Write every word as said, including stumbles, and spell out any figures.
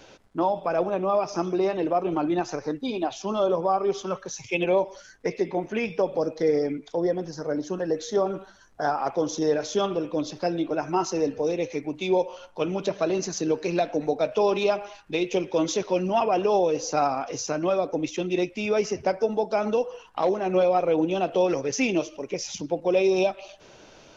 ¿no? Para una nueva asamblea en el barrio Malvinas Argentinas, uno de los barrios en los que se generó este conflicto porque obviamente se realizó una elección a, a consideración del concejal Nicolás Massa y del Poder Ejecutivo con muchas falencias en lo que es la convocatoria. De hecho, el Consejo no avaló esa, esa nueva comisión directiva y se está convocando a una nueva reunión a todos los vecinos, porque esa es un poco la idea,